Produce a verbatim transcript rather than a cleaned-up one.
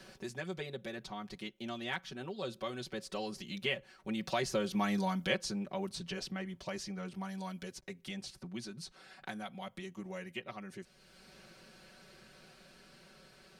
there's never been a better time to get in on the action and all those bonus bets dollars that you get when you place those money line bets. And I would suggest maybe placing those money line bets against the Wizards, and that might be a good way to get one hundred fifty.